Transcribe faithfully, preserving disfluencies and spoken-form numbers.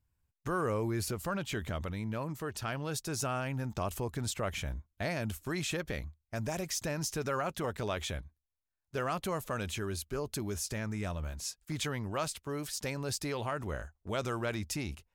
Burrow is a furniture company known for timeless design and thoughtful construction, and free shipping, and that extends to their outdoor collection. Their outdoor furniture is built to withstand the elements, featuring rust-proof stainless steel hardware, weather-ready teak,